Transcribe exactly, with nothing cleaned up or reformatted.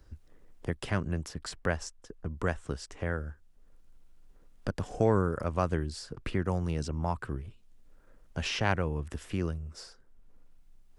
Their countenance expressed a breathless terror. But the horror of others appeared only as a mockery, a shadow of the feelings